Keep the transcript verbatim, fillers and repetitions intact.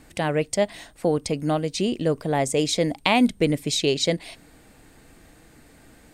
Director for Technology, Localization and Beneficiation,